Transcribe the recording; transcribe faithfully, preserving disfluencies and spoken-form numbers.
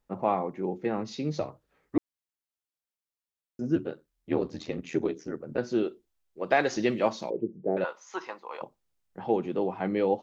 的话，我就非常欣赏。日本，因为我之前去过一次日本，但是我待的时间比较少，就只待了四天左右。然后我觉得我还没有